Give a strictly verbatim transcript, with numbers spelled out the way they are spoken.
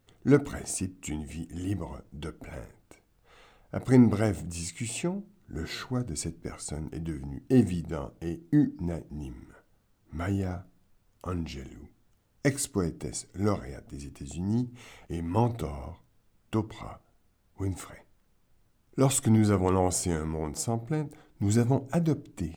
le principe d'une vie libre de plainte. Après une brève discussion, le choix de cette personne est devenu évident et unanime. Maya Angelou, ex-poétesse lauréate des États-Unis et mentor d'Oprah Winfrey. Lorsque nous avons lancé Un monde sans plainte, nous avons adopté